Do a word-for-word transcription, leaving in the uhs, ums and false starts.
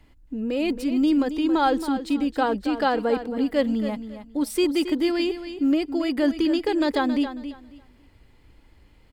में जिन्नी मती मालसूची दी कागजी कारवाई पूरी करनी ऐ, उस्सी दिखदे होई में कोई गलती निं करना चांह्दी।